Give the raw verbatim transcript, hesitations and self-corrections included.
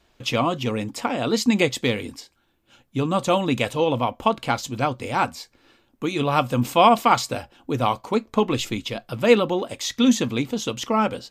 Charge your entire listening experience. You'll not only get all of our podcasts without the ads, but you'll have them far faster with our quick publish feature available exclusively for subscribers.